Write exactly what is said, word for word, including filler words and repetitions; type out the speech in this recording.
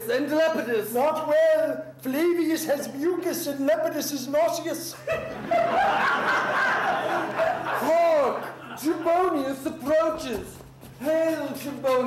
And lepidus. Not well. Flavius has mucus and lepidus is nauseous. Hark! Trebonius approaches. Hail, Trebonius.